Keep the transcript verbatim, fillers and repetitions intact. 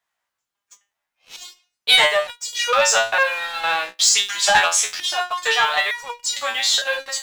Et la dernière petite chose, euh, c'est plus, alors c'est plus euh, partager un, avec vous un petit bonus, euh, parce